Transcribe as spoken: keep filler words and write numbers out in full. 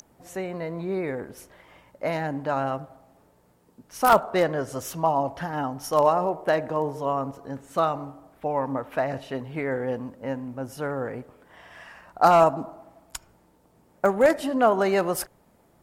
seen in years. And uh, South Bend is a small town, so I hope that goes on in some form or fashion here in, in Missouri. Um, originally, it was